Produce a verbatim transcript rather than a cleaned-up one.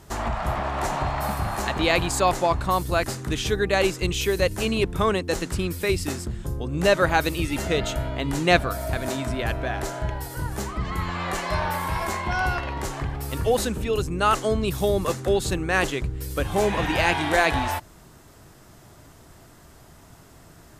At the Aggie softball complex, the Sugar Daddies ensure that any opponent that the team faces will never have an easy pitch and never have an easy at-bat. And Olson Field is not only home of Olson Magic, but home of the Aggie Raggies,